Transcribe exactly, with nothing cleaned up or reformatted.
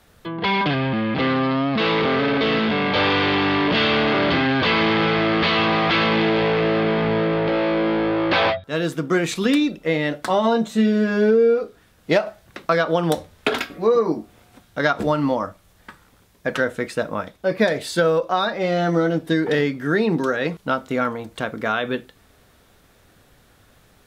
That is the British lead, and on to, yep, I got one more. Whoa, I got one more after I fix that mic. Okay, so I am running through a Green Beret, not the Army type of guy, but